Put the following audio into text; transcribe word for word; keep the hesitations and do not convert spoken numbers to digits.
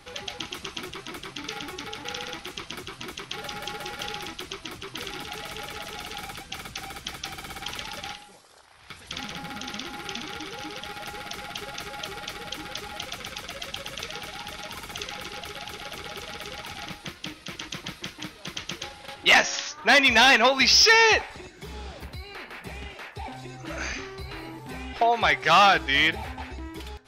Yes! ninety-nine! Holy shit! Oh my god, dude!